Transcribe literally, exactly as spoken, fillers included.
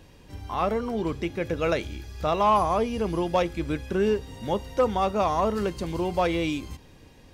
அறுநூறு டிக்கெட்டுகளை தலா ஆயிரம் ரூபாய்க்கு விற்று மொத்தமாக ஆறு லட்சம் ரூபாயை